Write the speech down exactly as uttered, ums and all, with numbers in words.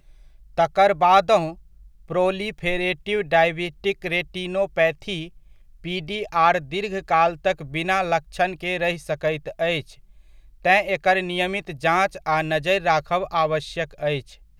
तकर बादहुँ proliferative diabetic retinopathy, PDR दीर्घकाल तक बिना लक्षण के रहि सकैत अछि, तेँ एकर नियमित जाँच आ नजरि राखब आवश्यक अछि।